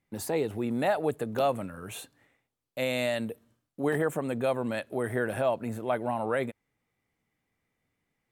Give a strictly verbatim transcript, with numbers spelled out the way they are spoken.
to say is we met with the governors, and we're here from the government. We're here to help. And he's like Ronald Reagan.